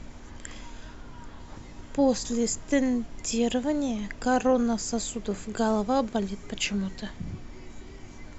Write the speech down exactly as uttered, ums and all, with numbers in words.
После стентирования коронных сосудов голова болит почему то